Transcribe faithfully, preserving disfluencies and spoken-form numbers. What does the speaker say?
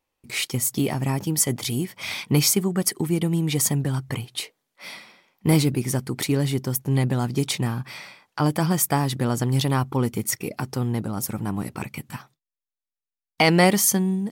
k štěstí a vrátím se dřív, než si vůbec uvědomím, že jsem byla pryč. Ne, že bych za tu příležitost nebyla vděčná, ale tahle stáž byla zaměřená politicky a to nebyla zrovna moje parketa. Emerson